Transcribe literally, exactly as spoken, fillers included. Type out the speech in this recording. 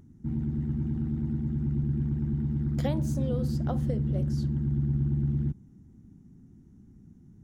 Grenzenlos auf Filmplex.